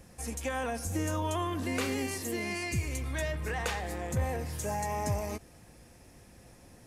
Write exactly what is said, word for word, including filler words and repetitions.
See, girl, I still won't listen. Red flag, red flag.